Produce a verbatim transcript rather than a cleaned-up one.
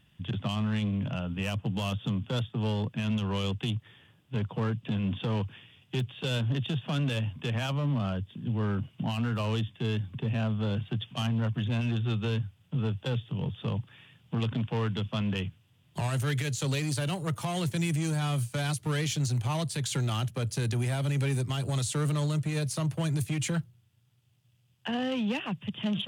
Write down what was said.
just honoring uh, the Apple Blossom Festival and the royalty, the court. And so it's uh, it's just fun to, to have them. Uh, we're honored always to, to have uh, such fine representatives of the, of the festival. So we're looking forward to a fun day. All right, very good. So, ladies, I don't recall if any of you have aspirations in politics or not, but uh, do we have anybody that might want to serve in Olympia at some point in the future? Uh, yeah, potentially.